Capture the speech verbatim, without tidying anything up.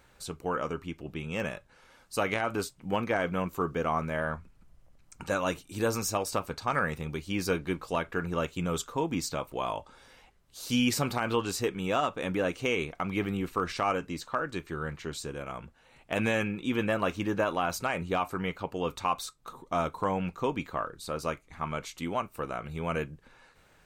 support other people being in it. So like, I have this one guy I've known for a bit on there that like, he doesn't sell stuff a ton or anything, but he's a good collector and he like, he knows Kobe stuff well. He sometimes will just hit me up and be like, hey, I'm giving you first shot at these cards if you're interested in them. And then even then, like he did that last night and he offered me a couple of Topps uh, Chrome Kobe cards. So I was like, how much do you want for them? And he wanted